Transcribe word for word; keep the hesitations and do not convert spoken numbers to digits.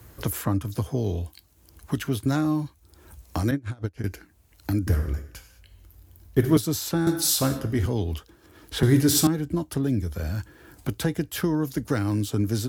the front of the hall, which was now uninhabited and derelict. It was a sad sight to behold, so he decided not to linger there, but take a tour of the grounds and visit